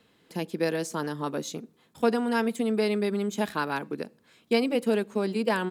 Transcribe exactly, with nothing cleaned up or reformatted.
تکی به رسانه ها باشیم. خودمون هم میتونیم بریم ببینیم چه خبر بوده. یعنی به طور کلی در